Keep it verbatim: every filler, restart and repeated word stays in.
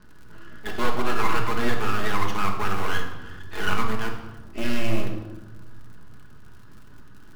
Estuve a punto de trabajar con ella, pero no llegamos a un acuerdo en, en la nómina. Y